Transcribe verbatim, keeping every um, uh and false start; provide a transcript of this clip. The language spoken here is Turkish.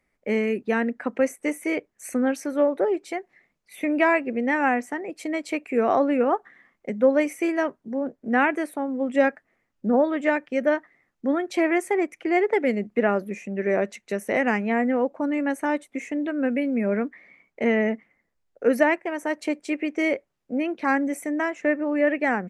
E, yani kapasitesi sınırsız olduğu için sünger gibi ne versen içine çekiyor, alıyor. E, dolayısıyla bu nerede son bulacak, ne olacak ya da bunun çevresel etkileri de beni biraz düşündürüyor açıkçası Eren. Yani o konuyu mesela hiç düşündün mü bilmiyorum. E, Özellikle mesela ChatGPT'nin kendisinden şöyle bir uyarı gelmiş.